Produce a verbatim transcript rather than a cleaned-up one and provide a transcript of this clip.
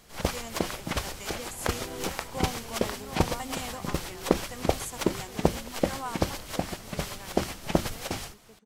estrategia siempre con, con algún compañero, aunque no estemos desarrollando el mismo trabajo.